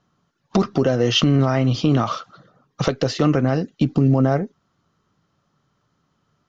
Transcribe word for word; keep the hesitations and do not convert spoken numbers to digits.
Púrpura de Schleien-Henoch, afectación renal y pulmonar.